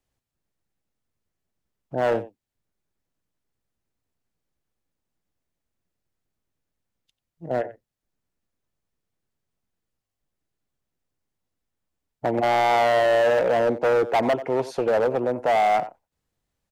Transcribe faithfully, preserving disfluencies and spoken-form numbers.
ايوه. ايوه. انا يعني انت أنت عمال تبص الرياضات اللي انت